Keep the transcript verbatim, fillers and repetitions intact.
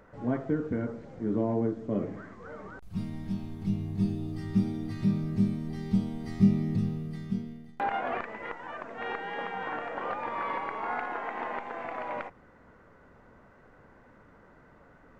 like their pets is always fun.